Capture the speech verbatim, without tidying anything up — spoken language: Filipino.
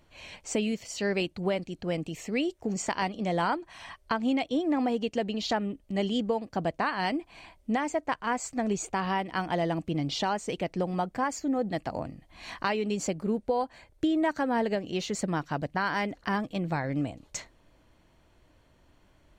Sa Youth Survey twenty twenty-three, kung saan inalam ang hinaing ng mahigit labing siyam na libong kabataan, nasa taas ng listahan ang alalang pinansyal sa ikatlong magkasunod na taon. Ayon din sa grupo, pinakamahalagang issue sa mga kabataan ang environment.